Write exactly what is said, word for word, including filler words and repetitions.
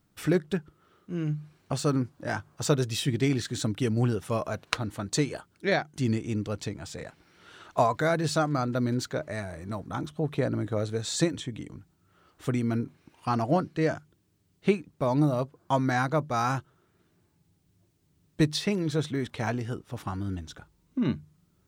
flygte, mm. og, sådan, ja, og så er det de psykedeliske, som giver mulighed for at konfrontere ja. dine indre ting og sager. Og at gøre det sammen med andre mennesker er enormt angstprovokerende, men kan også være sindssygt givende. Fordi man render rundt der, helt bonget op, og mærker bare betingelsesløs kærlighed for fremmede mennesker. Hmm.